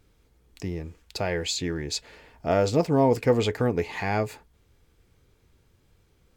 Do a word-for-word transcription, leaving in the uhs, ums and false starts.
the entire series. Uh, there's nothing wrong with the covers I currently have.